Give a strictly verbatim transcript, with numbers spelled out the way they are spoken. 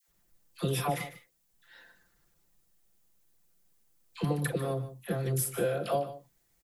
الحر. ممكن اه يعني في اه